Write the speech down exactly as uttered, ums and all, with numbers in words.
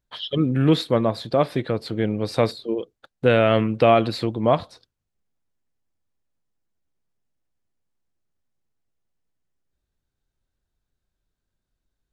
Schon Lust, mal nach Südafrika zu gehen. Was hast du ähm, da alles so gemacht?